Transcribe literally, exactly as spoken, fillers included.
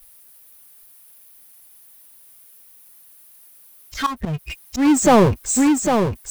Topic: Results. Results.